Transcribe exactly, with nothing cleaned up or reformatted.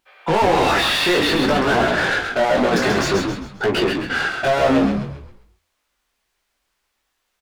Oh, shit, shouldn't have done that. Uh, noise cancelled. Thank you. Um,